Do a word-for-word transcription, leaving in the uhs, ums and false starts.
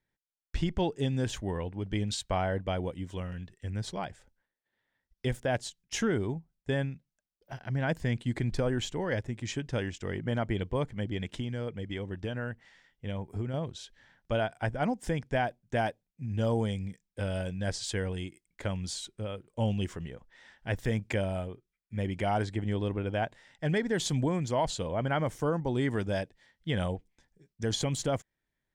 people in this world would be inspired by what you've learned in this life. If that's true, then, I mean, I think you can tell your story. I think you should tell your story. It may not be in a book. It may be in a keynote, maybe over dinner. You know, who knows? But I, I don't think that that knowing uh, necessarily comes uh, only from you. I think uh, maybe God has given you a little bit of that. And maybe there's some wounds also. I mean, I'm a firm believer that, you know, there's some stuff